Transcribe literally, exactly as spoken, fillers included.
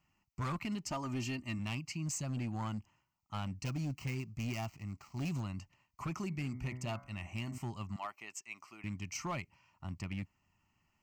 broke into television in nineteen seventy-one on W K B F in Cleveland, quickly being picked up in a handful of markets, including Detroit on W.